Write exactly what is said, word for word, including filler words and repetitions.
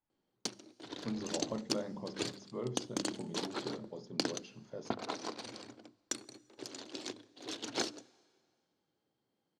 Unsere Hotline kostet zwölf Cent pro Minute aus dem deutschen Festnetz.